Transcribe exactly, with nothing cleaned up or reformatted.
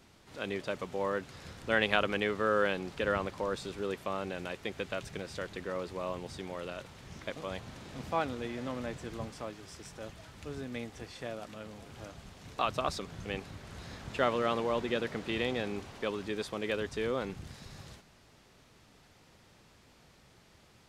a new type of board. Learning how to maneuver and get around the course is really fun, and I think that that's going to start to grow as well, and we'll see more of that kite pulling. And finally, you're nominated alongside your sister. What does it mean to share that moment with her? Oh, it's awesome. I mean, travel around the world together competing and be able to do this one together too, and